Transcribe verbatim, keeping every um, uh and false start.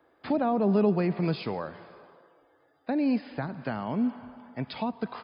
put out a little way from the shore. Then he sat down and taught the